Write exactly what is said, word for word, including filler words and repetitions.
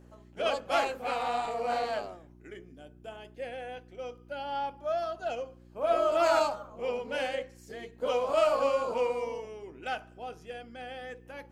Goodbye, farewell. Lune Dunkerque, l'Octa, Bordeaux. Oh, oh, au Mexico. Oh, oh, oh. La troisième est à